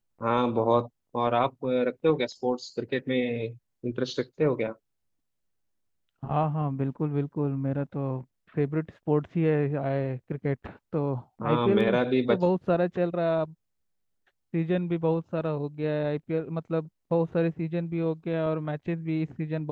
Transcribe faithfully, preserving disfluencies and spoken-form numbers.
हाँ बहुत। और आप रखते हो क्या स्पोर्ट्स, क्रिकेट में इंटरेस्ट रखते हो क्या? हाँ हाँ, बिल्कुल बिल्कुल, मेरा तो फेवरेट स्पोर्ट्स ही है आए क्रिकेट। तो हाँ आईपीएल मेरा भी तो बच बहुत सारा चल रहा है अब। सीजन भी बहुत सारा हो गया है आईपीएल, मतलब बहुत सारे सीजन भी हो गया और मैचेस भी इस सीजन